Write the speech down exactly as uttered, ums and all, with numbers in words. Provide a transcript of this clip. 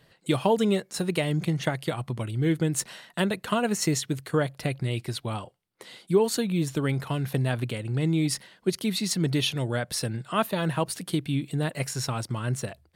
You're holding it so the game can track your upper body movements, and it kind of assists with correct technique as well. You also use the Rincon for navigating menus, which gives you some additional reps and I found helps to keep you in that exercise mindset.